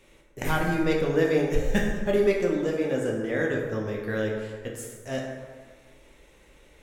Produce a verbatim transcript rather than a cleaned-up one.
how do you make a living? How do you make a living as a narrative filmmaker? Like it's. Uh,